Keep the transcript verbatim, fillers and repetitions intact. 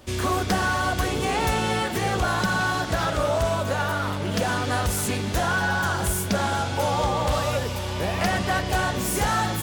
Куда бы ни вела дорога, я навсегда с тобой. Это как взять